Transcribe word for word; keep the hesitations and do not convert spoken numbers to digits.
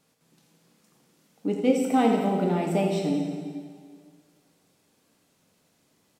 With this kind of organisation,